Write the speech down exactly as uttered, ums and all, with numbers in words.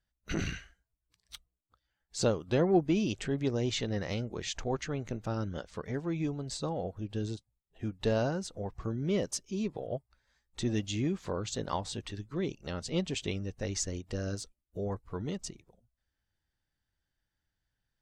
So there will be tribulation and anguish, torturing confinement for every human soul who does who does or permits evil to the Jew first and also to the Greek. Now it's interesting that they say does or permits evil.